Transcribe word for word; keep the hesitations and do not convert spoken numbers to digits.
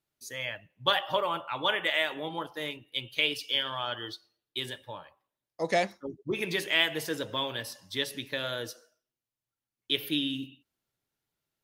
Sad. But hold on. I wanted to add one more thing in case Aaron Rodgers isn't playing. Okay. So we can just add this as a bonus just because if he